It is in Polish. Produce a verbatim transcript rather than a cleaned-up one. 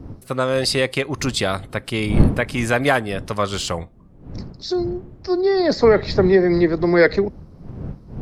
Zastanawiam się, jakie uczucia takiej, takiej zamianie towarzyszą. To nie są jakieś tam, nie wiem, nie wiadomo jakie